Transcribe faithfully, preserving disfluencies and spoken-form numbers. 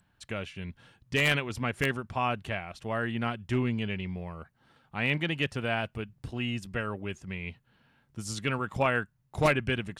discussion. Dan, it was my favorite podcast. Why are you not doing it anymore? I am going to get to that, but please bear with me. This is going to require quite a bit of explaining.